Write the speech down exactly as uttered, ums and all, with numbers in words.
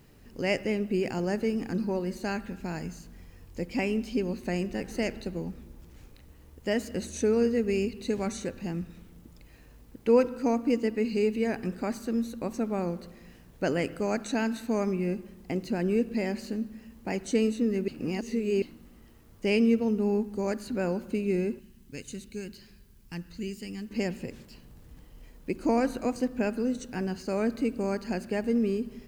Let them be a living and holy sacrifice, the kind he will find acceptable. This is truly the way to worship him. Don't copy the behaviour and customs of the world, but let God transform you into a new person by changing the weakness of you. Then you will know God's will for you, which is good and pleasing and perfect. Because of the privilege and authority God has given me